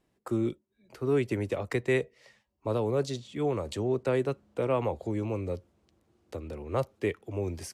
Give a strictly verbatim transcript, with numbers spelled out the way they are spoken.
く、届いてみて開けてまだ同じような状態だったら、まあこういうもんだったんだろうなって思うんです